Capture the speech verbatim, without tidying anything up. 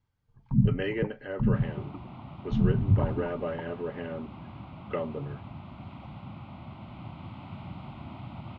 The Magen Avraham was written by Rabbi Avraham Gombiner.